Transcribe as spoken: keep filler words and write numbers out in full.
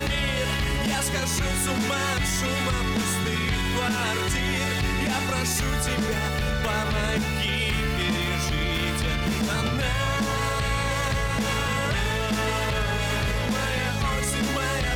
Я схожу с ума от шума пустых квартир. Я прошу тебя, помоги пережить это нам. Моя осень, моя